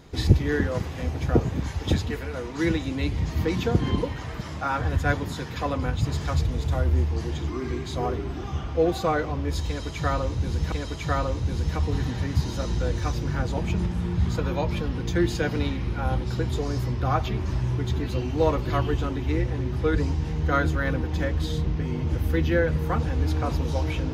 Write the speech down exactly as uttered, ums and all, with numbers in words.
Exterior of the camper trailer, which has given it a really unique feature and look, um, and it's able to colour match this customer's tow vehicle, which is really exciting. Also on this camper trailer, there's a camper trailer. There's a couple of different pieces that the customer has optioned. So they've optioned the two seventy um, Eclipse awning from Darche, which gives a lot of coverage under here, and including goes around and protects the, the fridge area at the front. And this customer's option